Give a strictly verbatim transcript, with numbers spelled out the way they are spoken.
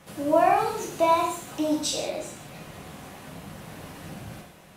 World's best beaches.